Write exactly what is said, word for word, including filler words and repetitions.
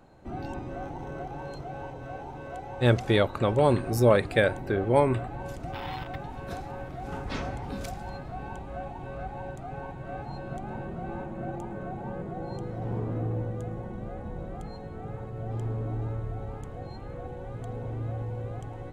em pé akna van, zajkeltő van.